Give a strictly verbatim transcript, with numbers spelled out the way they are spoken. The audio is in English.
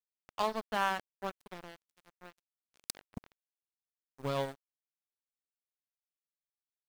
all of that work together. Well,